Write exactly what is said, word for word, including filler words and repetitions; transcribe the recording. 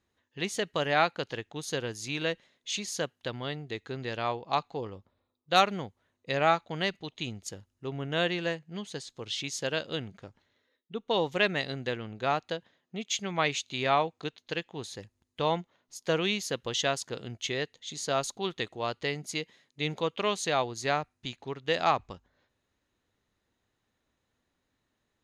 Li se părea că trecuseră zile și săptămâni de când erau acolo, dar nu, era cu neputință, lumânările nu se sfârșiseră încă. După o vreme îndelungată, nici nu mai știau cât trecuse. Tom stărui să pășească încet și să asculte cu atenție, dincotro se auzea picuri de apă.